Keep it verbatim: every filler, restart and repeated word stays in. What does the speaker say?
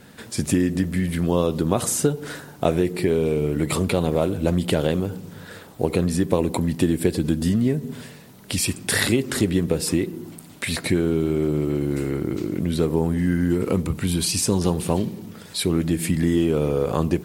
C'était début du mois de mars, avec euh, le grand carnaval, la mi-carême, organisé par le comité des fêtes de Digne, qui s'est très très bien passé, puisque nous avons eu un peu plus de six cents enfants sur le défilé euh, en déplacement.